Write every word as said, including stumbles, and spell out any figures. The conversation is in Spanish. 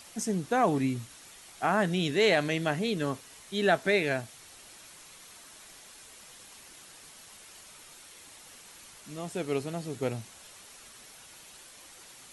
Centauri. Ah, ni idea, me imagino. Y la pega. No sé, pero suena súper.